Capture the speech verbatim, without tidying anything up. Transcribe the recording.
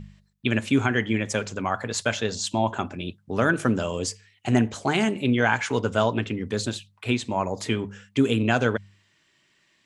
even a few hundred units out to the market, especially as a small company, learn from those, and then plan in your actual development in your business case model to do another